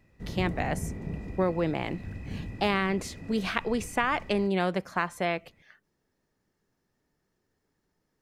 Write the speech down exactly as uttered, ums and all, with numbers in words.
campus were women. And we ha- we sat in, you know, the classic